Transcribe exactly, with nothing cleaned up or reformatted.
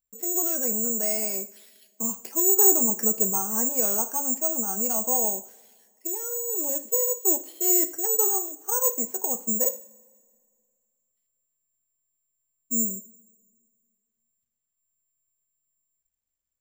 친구들도 있는데 아 평소에도 막 그렇게 많이 연락하는 편은 아니라서 그냥 뭐 에스엔에스 없이 그냥 저냥 살아갈 수 있을 것 같은데? 음.